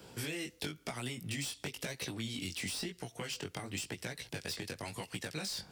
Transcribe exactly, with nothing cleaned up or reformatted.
Je vais te parler du spectacle, oui, et tu sais pourquoi je te parle du spectacle ? Bah parce que t'as pas encore pris ta place ?